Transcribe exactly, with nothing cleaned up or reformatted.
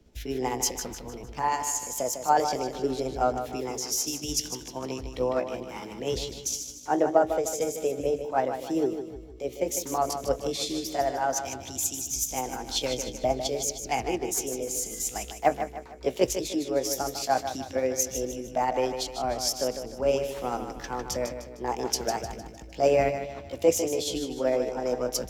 Freelancer component pass. It says polish and inclusion of the Freelancer C Vs, component, door, and animations. Under bug fixes, they've made quite a few. They fixed multiple issues that allows N P Cs to stand on chairs and benches. Man, we've been seeing this since like ever. They fixed issues where some shopkeepers in New Babbage are stood away from the counter, not interacting with the player. They fixed an issue where you're unable to